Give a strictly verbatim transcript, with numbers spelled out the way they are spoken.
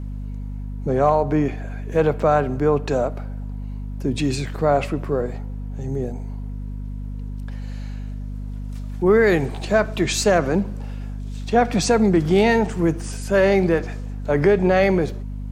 May all be edified and built up. Through Jesus Christ we pray. Amen. We're in chapter seven. Chapter seven begins with saying that a good name is